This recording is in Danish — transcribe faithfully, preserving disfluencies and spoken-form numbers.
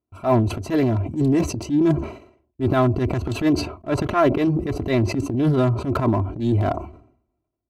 Ravns fortællinger i næste time. Mit navn er Kasper Svendt, og jeg er så klar igen efter dagens sidste nyheder, som kommer lige her.